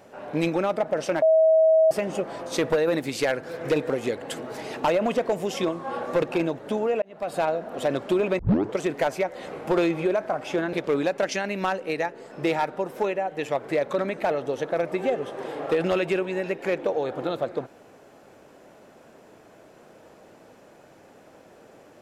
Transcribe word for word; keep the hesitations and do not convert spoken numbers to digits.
Ninguna otra persona ascenso se puede beneficiar del proyecto. Había mucha confusión porque en octubre del año pasado, o sea en octubre del veinticuatro, Circasia prohibió la atracción, que prohibió la atracción animal era dejar por fuera de su actividad económica a los doce carretilleros. Entonces no leyeron bien el decreto o de pronto nos faltó